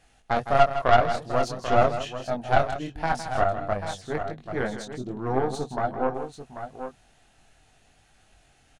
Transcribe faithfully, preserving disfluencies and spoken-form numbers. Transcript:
I thought Christ was a judge and had to be pacified by a strict adherence to the rules of my order.